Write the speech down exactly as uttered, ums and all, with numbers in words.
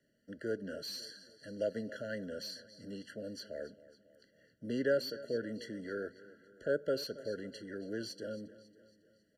and goodness and loving kindness in each one's heart. Meet us according to your purpose, according to your wisdom,